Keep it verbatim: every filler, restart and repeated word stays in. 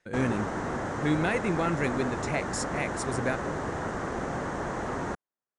earning, who may be wondering when the tax axe was about